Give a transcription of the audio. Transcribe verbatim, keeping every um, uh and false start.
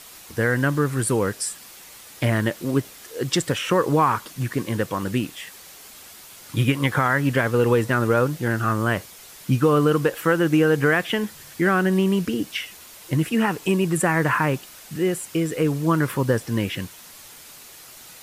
There are a number of resorts, and with just a short walk, you can end up on the beach. You get in your car, you drive a little ways down the road, you're in Honolulu. You go a little bit further the other direction, you're on Anini Beach. And if you have any desire to hike, this is a wonderful destination.